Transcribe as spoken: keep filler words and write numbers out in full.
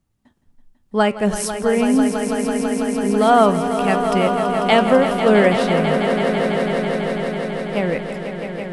Like a spring, love kept it ever flourishing. Eric.